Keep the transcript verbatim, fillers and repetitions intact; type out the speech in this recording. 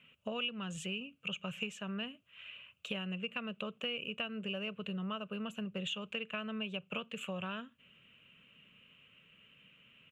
όλοι μαζί προσπαθήσαμε και ανεβήκαμε τότε, ήταν δηλαδή από την ομάδα που ήμασταν οι περισσότεροι, κάναμε για πρώτη φορά